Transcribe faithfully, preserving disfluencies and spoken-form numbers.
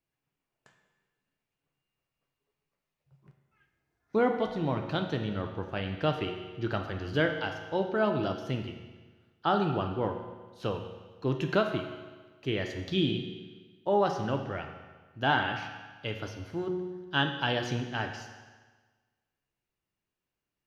We are posting more content in our profile in Ko-fi. You can find us there as Opera We Love Singing, all in one word. So go to Ko-fi, K as in key, O as in opera, dash, F as in food, and I as in ice.